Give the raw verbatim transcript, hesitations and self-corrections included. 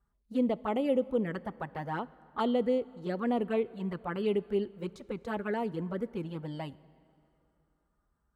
இந்த படையெடுப்பு நடத்தப்பட்டதா அல்லது யவனர்கள் இந்த படையெடுப்பில் வெற்றி பெற்றார்களா என்பது தெரியவில்லை.